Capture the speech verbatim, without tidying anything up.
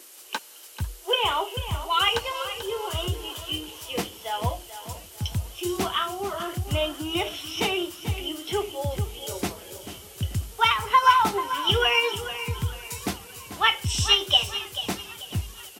Well, why don't you introduce yourself to our magnificent, beautiful viewers? Well, hello, viewers. What's shaking?